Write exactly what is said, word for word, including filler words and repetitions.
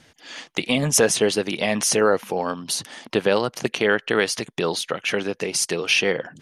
The ancestors of the Anseriformes developed the characteristic bill structure that they still share.